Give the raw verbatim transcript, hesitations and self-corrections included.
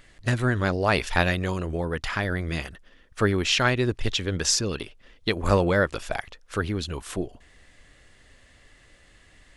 Never in my life had I known a more retiring man, for he was shy to the pitch of imbecility, yet well aware of the fact, for he was no fool.